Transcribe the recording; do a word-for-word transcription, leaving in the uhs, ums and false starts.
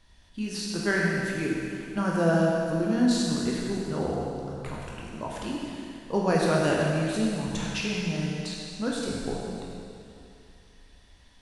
He's the very thing for you, neither voluminous nor difficult nor uncomfortably lofty, always either amusing or touching and most important.